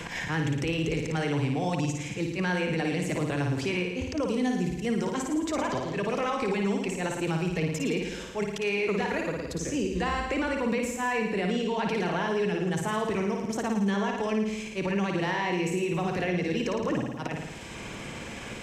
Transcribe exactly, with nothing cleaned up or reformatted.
Andrew Tate, el tema de los emojis, el tema de, de la violencia contra las mujeres, esto lo vienen advirtiendo hace mucho rato. Pero por otro lado, qué bueno que sea la serie más vista en Chile, porque da récord, de hecho, sí, da tema de conversa entre amigos, aquí en la radio, en algún asado, pero no, no sacamos nada con eh, ponernos a llorar y decir, vamos a esperar el meteorito. Bueno, a